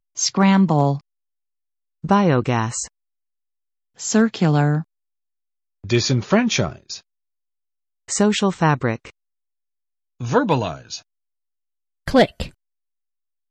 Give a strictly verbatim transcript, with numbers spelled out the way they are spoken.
scramble, biogas, circular, disenfranchise, social fabric, verbalize, click.